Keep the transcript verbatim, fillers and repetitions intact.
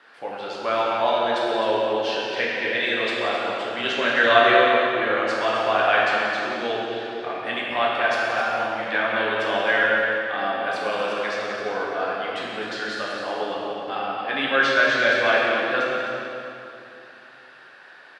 forms as well. All the links below will should take you to any of those platforms. So if you just want to hear audio, we are on Spotify, iTunes, Google, um, any podcast platform you download, it's all there, um, as well as, like I said before, uh, YouTube links or stuff is all below. Uh, any merchandise you guys buy, it doesn't